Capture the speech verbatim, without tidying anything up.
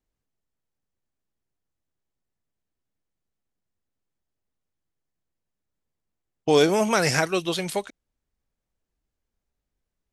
¿Podemos manejar los dos enfoques?